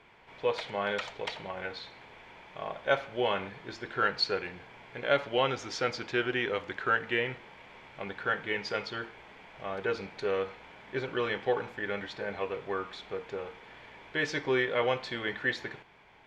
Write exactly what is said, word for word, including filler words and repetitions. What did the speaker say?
plus minus, plus minus. Uh, F one is the current setting, and F one is the sensitivity of the current gain on the current gain sensor. Uh, it doesn't uh, isn't really important for you to understand how that works, but uh, basically I want to increase the